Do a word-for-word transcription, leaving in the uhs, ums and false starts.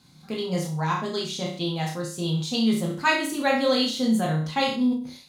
Marketing is rapidly shifting as we're seeing changes in privacy regulations that are tightening